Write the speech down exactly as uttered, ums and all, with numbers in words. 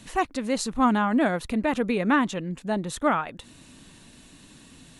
effect of this upon our nerves can better be imagined than described.